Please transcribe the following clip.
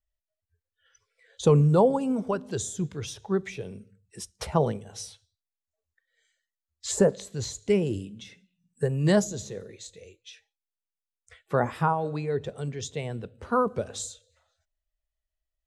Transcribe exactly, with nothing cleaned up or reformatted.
So knowing what the superscription is telling us sets the stage, the necessary stage, for how we are to understand the purpose